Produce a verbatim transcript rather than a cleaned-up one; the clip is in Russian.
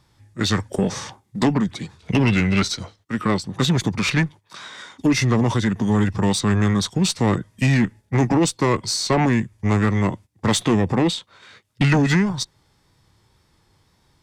Озерков. Добрый день. Добрый день, здрасте. Прекрасно. Спасибо, что пришли. Очень давно хотели поговорить про современное искусство. И, ну, просто самый, наверное, простой вопрос. Люди